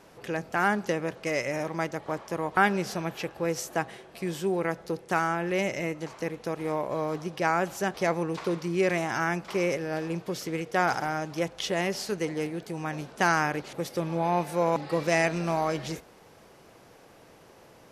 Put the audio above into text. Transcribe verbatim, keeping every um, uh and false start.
Eclatante, perché ormai da quattro anni insomma c'è questa chiusura totale eh, del territorio eh, di Gaza, che ha voluto dire anche l'impossibilità eh, di accesso degli aiuti umanitari. Questo nuovo governo egiziano